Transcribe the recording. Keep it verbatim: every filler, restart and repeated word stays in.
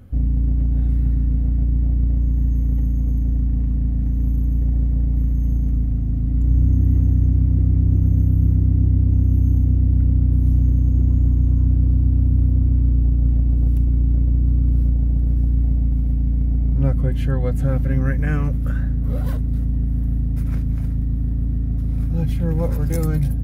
Not quite sure what's happening right now. Not sure what we're doing.